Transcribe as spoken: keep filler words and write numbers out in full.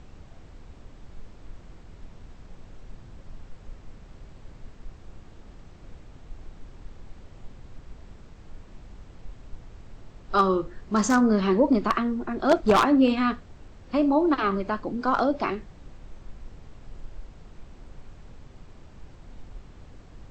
Ừ, mà sao người Hàn Quốc người ta ăn ăn ớt giỏi ghê ha. Thấy món nào người ta cũng có ớt cả.